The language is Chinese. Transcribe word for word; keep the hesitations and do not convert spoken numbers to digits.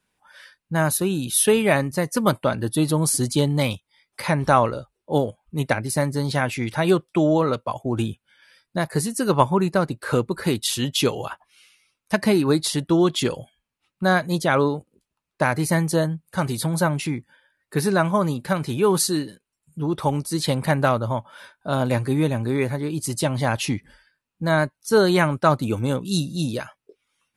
那所以虽然在这么短的追踪时间内看到了哦，你打第三针下去它又多了保护力，那可是这个保护力到底可不可以持久啊？它可以维持多久？那你假如打第三针抗体冲上去，可是然后你抗体又是如同之前看到的齁，呃两个月两个月它就一直降下去，那这样到底有没有意义啊？